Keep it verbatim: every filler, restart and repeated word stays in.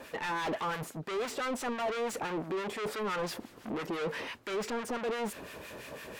ad on based on somebody's, I'm being truthful and honest with you, based on somebody's